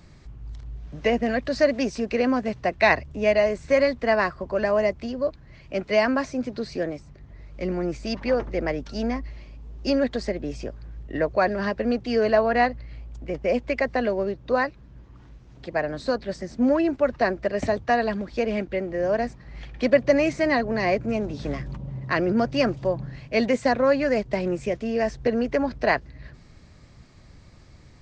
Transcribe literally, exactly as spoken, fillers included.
Desde nuestro servicio queremos destacar y agradecer el trabajo colaborativo entre ambas instituciones, el municipio de Mariquina y nuestro servicio, lo cual nos ha permitido elaborar desde este catálogo virtual, que para nosotros es muy importante resaltar a las mujeres emprendedoras que pertenecen a alguna etnia indígena. Al mismo tiempo, el desarrollo de estas iniciativas permite mostrar